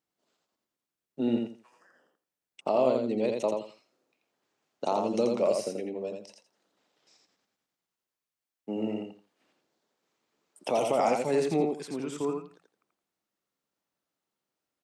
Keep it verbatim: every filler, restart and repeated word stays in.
امم. اه يا ابني مات طبعا. ده عامل ضجة أصلا يوم ما مات. امم. طب عارف عارف واحد اسمه اسمه جوس وورد.